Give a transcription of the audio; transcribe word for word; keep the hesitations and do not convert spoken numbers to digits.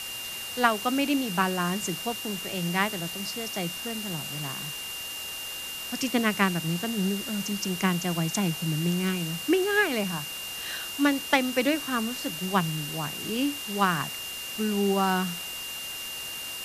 เราก็ไม่ได้มีบาลานซ์หรือควบคุมตัวเองได้แต่เราต้องเชื่อใจเพื่อนตลอดเวลาพอจินตนาการแบบนี้ก็นึกเออจริงๆการจะไว้ใจคนมันไม่ง่ายนะไม่ง่ายเลยค่ะมันเต็มไปด้วยความรู้สึกหวั่นไหวหวาดกลัว